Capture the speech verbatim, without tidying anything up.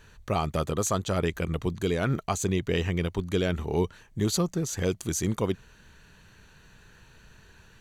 ප්‍රාන්ත අතර සංචාරය කරන පුද්ගලයන් අසනීපයයි හැඟෙන පුද්ගලයන් හෝ New South Wales Health විසින් කොවිඩ්